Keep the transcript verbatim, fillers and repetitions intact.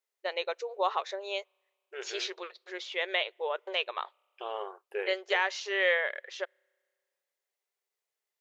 的那个中国好声音，嗯、其实不是学美国的那个吗？啊，对，人家是是